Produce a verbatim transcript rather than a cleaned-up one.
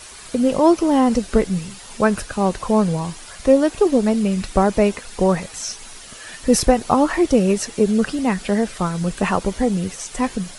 In the old land of Brittany, once called Cornwall, there lived a woman named Barbaik Bourhis, who spent all her days in looking after her farm with the help of her niece Tephany.